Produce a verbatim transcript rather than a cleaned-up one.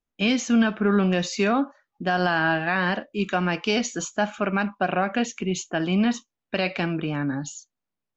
És una prolongació de l'Agar i com aquest està format per roques cristal·lines precambrianes.